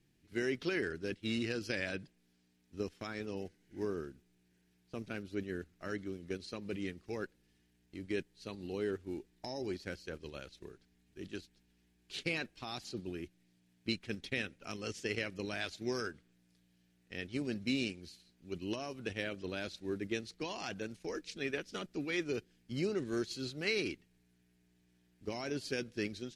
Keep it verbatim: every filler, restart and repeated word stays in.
very clear that he has had the final word. Sometimes when you're arguing against somebody in court, you get some lawyer who always has to have the last word. They just can't possibly be content unless they have the last word. And human beings would love to have the last word against God. Unfortunately, that's not the way the universe is made. God has said things in